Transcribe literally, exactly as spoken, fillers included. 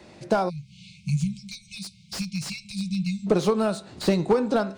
Estado. En fin, setecientas setenta y una personas se encuentran